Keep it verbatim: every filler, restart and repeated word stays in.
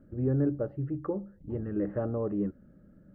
Vivió en el Pacífico y en el Lejano Oriente.